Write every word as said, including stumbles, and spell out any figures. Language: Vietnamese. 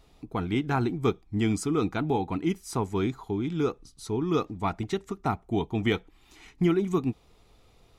quản lý đa lĩnh vực nhưng số lượng cán bộ còn ít so với khối lượng, số lượng và tính chất phức tạp của công việc. Nhiều lĩnh vực